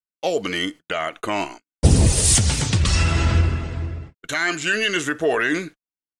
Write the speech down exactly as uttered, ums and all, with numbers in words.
albany dot com. The Times-Union is reporting